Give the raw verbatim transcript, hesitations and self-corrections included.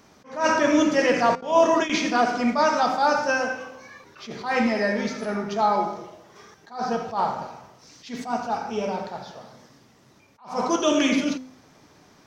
urcat pe muntele Taborului și s-a schimbat la față și hainele lui străluceau ca zăpada și fața era ca soare. A făcut Domnul Iisus